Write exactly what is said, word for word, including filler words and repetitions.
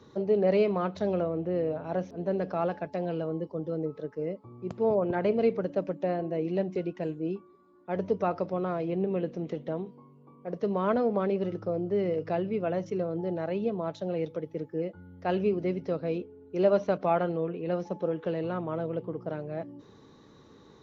வந்து நிறைய மாற்றங்கள வந்து அரசு அந்தந்த காலகட்டங்கள்ல வந்து கொண்டு வந்துகிட்டு இருக்கு. இப்போ நடைமுறைப்படுத்தப்பட்ட அந்த இல்லம் தேடி கல்வி, அடுத்து பார்க்க போனா எண்ணும் எழுத்தும் திட்டம், அடுத்து மாணவ மாணவியர்களுக்கு வந்து கல்வி வளர்ச்சியில வந்து நிறைய மாற்றங்களை ஏற்படுத்தியிருக்கு. கல்வி உதவித்தொகை, இலவச பாடநூல், இலவச பொருட்கள் எல்லாம் மாணவர்களுக்கு குடுக்குறாங்க.